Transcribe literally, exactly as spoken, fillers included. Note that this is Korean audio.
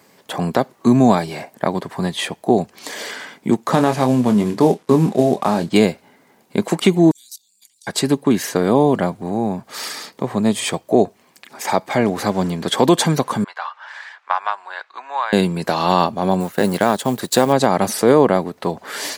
정답 음오아예 라고도 보내주셨고, 육일사공번님도 음오아예 쿠키 구우면서 같이 듣고 있어요 라고 또 보내주셨고, 사팔오사번님도 저도 참석합니다. 마마무의 음오아예입니다. 마마무 팬이라 처음 듣자마자 알았어요 라고 또